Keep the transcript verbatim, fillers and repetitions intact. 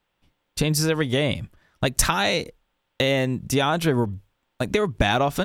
Changes every game. Like Ty and DeAndre were like they were bad offensively.